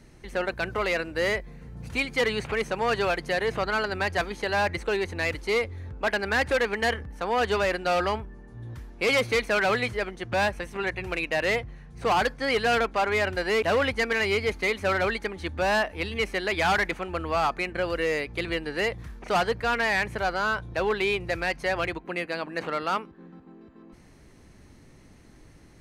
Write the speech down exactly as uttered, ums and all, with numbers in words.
செவனோட கண்ட்ரோலில் இருந்து ஸ்டீல் சேர் யூஸ் பண்ணி சமோவா ஜோ அடிச்சாரு. ஸோ அதனால் அந்த மேட்ச் அஃபிஷியலாக டிஸ்குவாலிஃபிகேஷன் ஆயிடுச்சு. பட் அந்த மேட்சோட வின்னர் சமோவா ஜோவா இருந்தாலும் ஏஜே ஸ்டைல்ஸ் அவரோட டபிள்யூ சாம்பியன்ஷிப்பை சக்ஸஸ்ஃபுல்லாக ரிட்டைன் பண்ணிக்கிட்டாரு. ஸோ அடுத்து எல்லாரோட பார்வையாக இருந்தது டபிள்யூ சாம்பியனான ஏஜே ஸ்டைல்ஸ் அவரோட டபிள்யூ சாம்பியன்ஷிப்பை எல்என்எஸ்எல்ல யாரோட டிஃபெண்ட் பண்ணுவா அப்படின்ற ஒரு கேள்வி இருந்தது. ஸோ அதுக்கான ஆன்சராக தான் டபிள்யூ இந்த மேட்சை மணி புக் பண்ணியிருக்காங்க அப்படின்னு சொல்லலாம்.